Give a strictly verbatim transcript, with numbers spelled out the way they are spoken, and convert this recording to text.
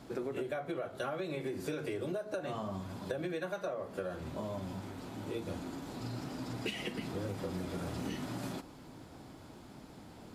එතකොට ඒක අපි ප්‍රඥාවෙන් ඒක ඉස්සෙල්ලා තේරුම් ගත්තනේ. දැන් මේ වෙන කතාවක් කරන්නේ. ආ. ඒක. ඒක